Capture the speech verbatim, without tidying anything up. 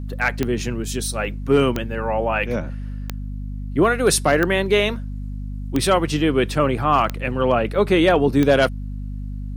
Activision was just like, boom, and they were all like, yeah. you want to do a Spider-Man game? We saw what you did with Tony Hawk, and we're like, okay, yeah, we'll do that after